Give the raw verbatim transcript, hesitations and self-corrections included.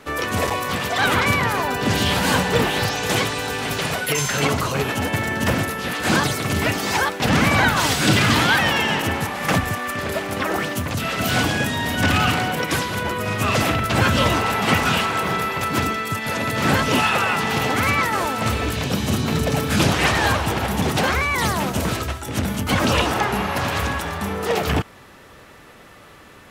限界を超える。